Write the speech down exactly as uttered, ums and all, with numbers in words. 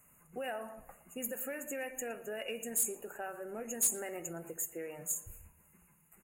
Well, he's the first director of the agency to have emergency management experience.